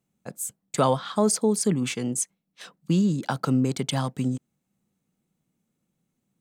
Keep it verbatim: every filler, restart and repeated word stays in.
to our household solutions, we are committed to helping you